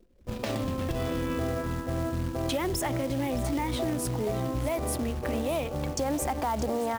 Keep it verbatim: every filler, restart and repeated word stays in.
GEMS Academia International School. Let's meet create. GEMS Academia